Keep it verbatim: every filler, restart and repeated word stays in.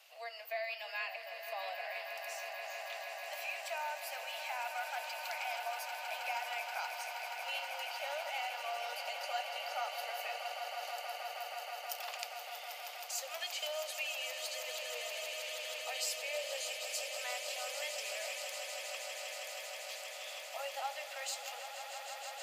We're very nomadic and we followed our animals. The few jobs that we have are hunting for animals and gathering crops. We, we killed animals and collected crops for food. Some of the tools we used in the community are spears, as you can see the man shown with here, or the other person from